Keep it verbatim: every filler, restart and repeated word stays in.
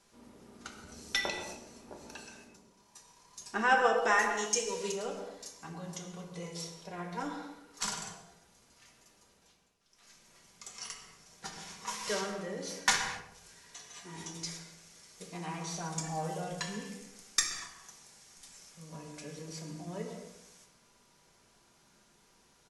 I have a pan heating over here. I'm going to put this paratha. Turn this and you can add some oil or ghee. So I'll drizzle some oil.